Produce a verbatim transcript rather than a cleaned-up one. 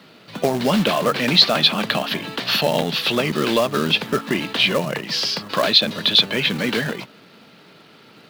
or one dollar any size hot coffee. Fall flavor lovers, rejoice. Price and participation may vary.